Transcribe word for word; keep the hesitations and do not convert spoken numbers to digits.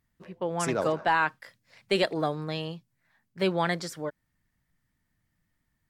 People want to go back. They get lonely. They want to just work.